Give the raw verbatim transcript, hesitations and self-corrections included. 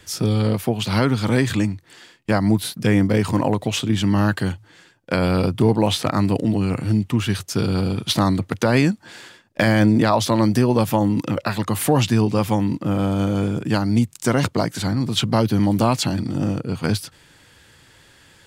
Uh, volgens de huidige regeling ja, moet D N B gewoon alle kosten die ze maken uh, doorbelasten aan de onder hun toezicht uh, staande partijen. En ja, als dan een deel daarvan, eigenlijk een fors deel daarvan, uh, ja, niet terecht blijkt te zijn, omdat ze buiten hun mandaat zijn uh, geweest.